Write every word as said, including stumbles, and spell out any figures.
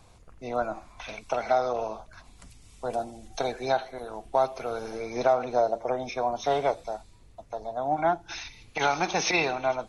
y bueno, el traslado fueron tres viajes o cuatro de hidráulica de la provincia de Buenos Aires hasta, hasta la laguna, y realmente sí, una